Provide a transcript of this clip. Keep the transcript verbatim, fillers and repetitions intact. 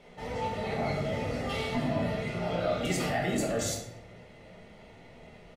These patties are